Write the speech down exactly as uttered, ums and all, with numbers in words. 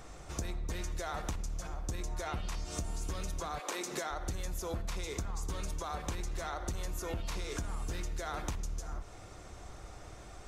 Big, big guy, big guy. SpongeBob, big guy, pencil kid. SpongeBob, big guy, pencil kid. Big guy.